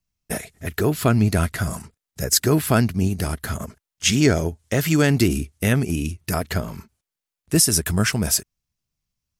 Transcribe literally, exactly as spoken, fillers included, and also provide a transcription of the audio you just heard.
at GoFundMe dot com. That's GoFundMe dot com. G O F U N D M E dot com. This is a commercial message.